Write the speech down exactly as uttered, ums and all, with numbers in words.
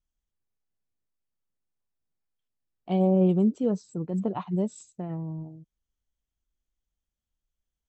آه يا بنتي، بس بجد الأحداث آه